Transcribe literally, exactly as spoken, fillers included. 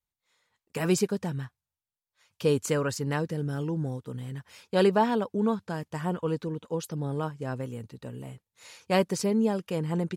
Kävisikö tämä? Kate seurasi näytelmää lumoutuneena ja oli vähällä unohtaa, että hän oli tullut ostamaan lahjaa veljentytölleen ja että sen jälkeen hänen piti